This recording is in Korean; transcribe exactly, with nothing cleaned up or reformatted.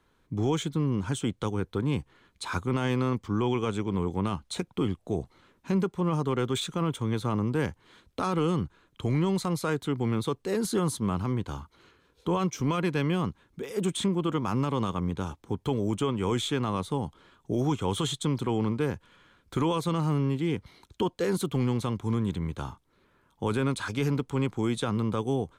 무엇이든 할 수 있다고 했더니 작은 아이는 블록을 가지고 놀거나 책도 읽고 핸드폰을 하더라도 시간을 정해서 하는데 딸은 동영상 사이트를 보면서 댄스 연습만 합니다. 또한 주말이 되면 매주 친구들을 만나러 나갑니다. 보통 오전 열 시에 나가서 오후 여섯 시쯤 들어오는데 들어와서는 하는 일이 또 댄스 동영상 보는 일입니다. 어제는 자기 핸드폰이 보이지 않는다고